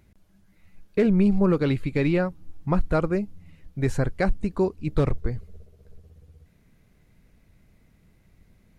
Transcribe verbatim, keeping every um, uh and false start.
Él mismo lo calificaría, más tarde, de sarcástico y torpe.